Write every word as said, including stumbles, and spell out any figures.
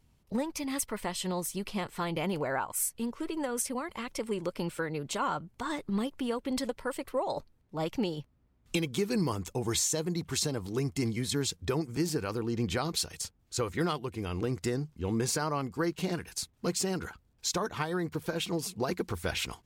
LinkedIn has professionals you can't find anywhere else, including those who aren't actively looking for a new job, but might be open to the perfect role, like me. In a given month, over seventy percent of LinkedIn users don't visit other leading job sites. So if you're not looking on LinkedIn, you'll miss out on great candidates, like Sandra. Start hiring professionals like a professional.